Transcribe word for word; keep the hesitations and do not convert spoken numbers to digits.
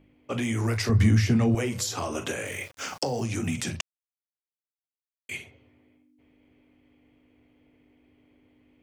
Bloody retribution awaits, Holiday. All you need to do